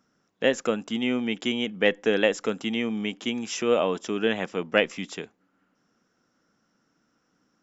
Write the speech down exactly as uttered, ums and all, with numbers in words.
let's continue making it better let's continue making sure our children have a bright future